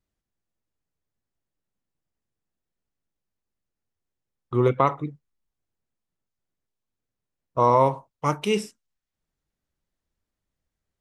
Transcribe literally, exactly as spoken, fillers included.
Gulai pakis. Oh, pakis.